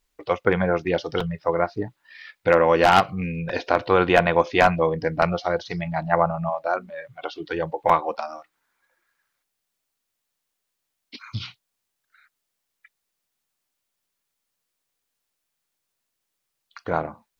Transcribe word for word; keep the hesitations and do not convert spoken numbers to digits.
los dos primeros días o tres me hizo gracia, pero luego ya mm, estar todo el día negociando, intentando saber si me engañaban o no, tal, me, me resultó ya un poco agotador. Claro.